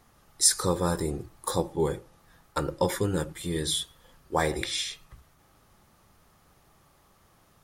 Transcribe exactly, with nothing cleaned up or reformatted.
is covered in cobweb and often appears whitish.